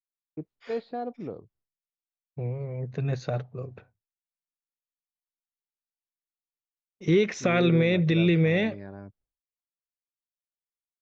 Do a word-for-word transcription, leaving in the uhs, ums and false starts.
इतने शार्प लोग। हम्म, इतने शार्प लोग। एक साल ये में दिल्ली मतलब समझ में नहीं आ रहा।